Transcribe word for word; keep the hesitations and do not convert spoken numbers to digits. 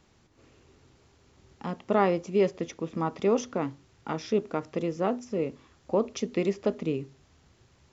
отправить весточку смотрешка ошибка авторизации код четыреста три